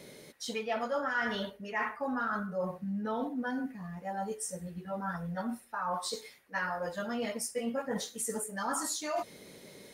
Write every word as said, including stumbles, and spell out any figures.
Ci vediamo domani, mi raccomando, non mancare alla lezione di domani, não falte na aula de amanhã, que é super importante. E se você não assistiu,